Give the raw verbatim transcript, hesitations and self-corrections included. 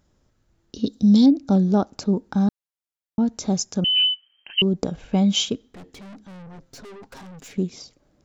It meant a lot to us, more testament to the friendship between our two countries.